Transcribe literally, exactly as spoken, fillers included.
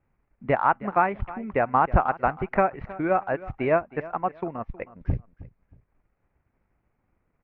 Der Artenreichtum der Mata atlantica ist höher als der des Amazonasbeckens.